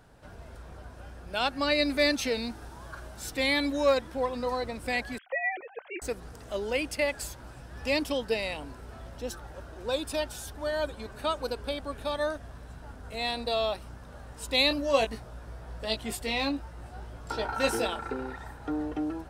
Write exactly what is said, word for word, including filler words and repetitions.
Not my invention. Stan Wood, Portland, Oregon, thank you. It's a, a latex dental dam. Just a latex square that you cut with a paper cutter. And uh, Stan Wood, thank you, Stan. Check this out.